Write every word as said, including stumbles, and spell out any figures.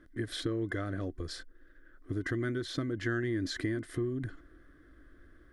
If so, God help us. With a tremendous summit journey and scant food,